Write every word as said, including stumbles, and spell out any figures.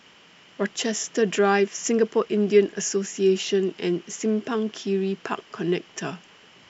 Rochester Drive Singapore Indian Association and Simpang Kiri Park Connector